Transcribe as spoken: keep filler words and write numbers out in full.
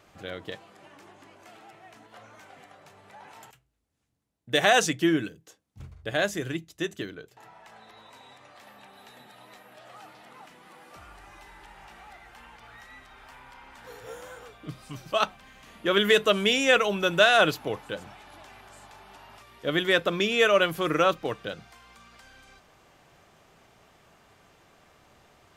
Jag tror jag är okej. Det här ser kul ut. Det här ser riktigt kul ut. Va? Jag vill veta mer om den där sporten. Jag vill veta mer av den förra sporten.